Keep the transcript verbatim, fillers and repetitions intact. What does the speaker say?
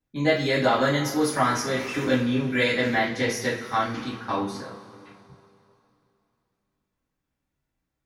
In that year, governance was transferred to a new Greater Manchester County Council.